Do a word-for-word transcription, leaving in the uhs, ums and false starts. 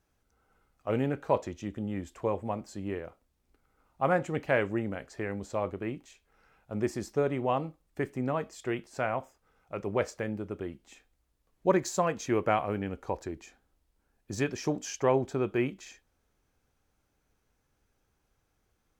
Owning a cottage you can use twelve months a year. I'm Andrew McKay of Remax here in Wasaga Beach, and this is thirty-one fifty-ninth Street South at the west end of the beach. What excites you about owning a cottage? Is it the short stroll to the beach?